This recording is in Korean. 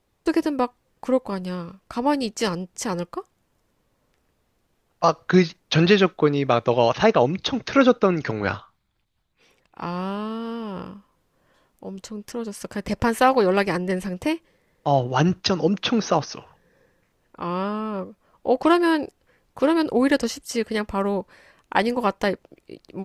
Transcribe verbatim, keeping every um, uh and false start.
어떻게든 막 그럴 거 아니야. 가만히 있지 않지 않을까? 막 그 전제 조건이 막 너가 사이가 엄청 틀어졌던 경우야. 아, 엄청 틀어졌어. 그냥 대판 싸우고 연락이 안 된 상태? 어, 완전 엄청 싸웠어. 아, 어, 그러면, 그러면 오히려 더 쉽지. 그냥 바로 아닌 것 같다.